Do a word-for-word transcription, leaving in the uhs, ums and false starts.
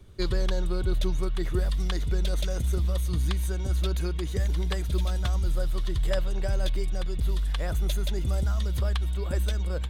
Wenn würdest du wirklich rappen, ich bin das Letzte, was du siehst, denn es wird tödlich enden. Denkst du, mein Name sei wirklich Kevin? Geiler Gegnerbezug. Erstens ist nicht mein Name, zweitens du heißt Emre.